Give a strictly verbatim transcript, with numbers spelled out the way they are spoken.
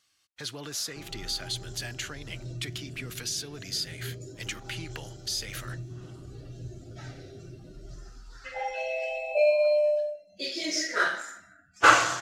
as well as safety assessments and training to keep your facility safe and your people safer. İkinci kat.